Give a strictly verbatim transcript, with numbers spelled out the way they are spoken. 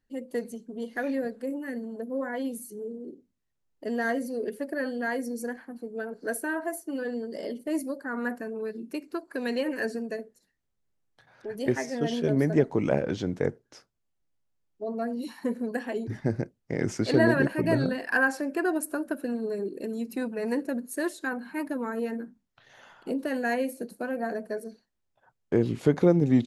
الحتة دي بيحاول يوجهنا اللي هو عايز ي- اللي عايزه، الفكرة اللي عايزه يزرعها في دماغنا. بس أنا بحس إنه ال- الفيسبوك عامة والتيك توك مليان أجندات، ودي حاجة غريبة السوشيال ميديا بصراحة. كلها اجندات. والله ده حقيقي. يعني السوشيال الا لما ميديا الحاجه كلها. اللي انا عشان كده بستلطف ال- ال- اليوتيوب، لان انت بتسيرش عن حاجه معينه، انت اللي عايز تتفرج على كذا. الفكرة ان